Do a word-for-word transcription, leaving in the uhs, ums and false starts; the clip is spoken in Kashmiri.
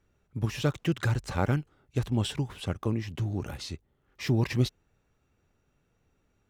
بہٕ چھس اکھ تیُتھ گرٕ ژھاران یتھ مصروف سڑکو نش دوٗر آسہ، شور چھ مےٚ